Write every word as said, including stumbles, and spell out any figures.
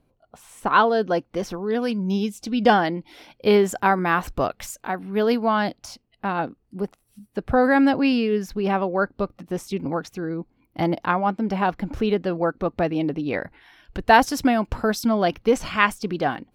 solid, like this really needs to be done, is our math books. I really want, uh, with the program that we use, we have a workbook that the student works through, and I want them to have completed the workbook by the end of the year. But that's just my own personal, like, this has to be done.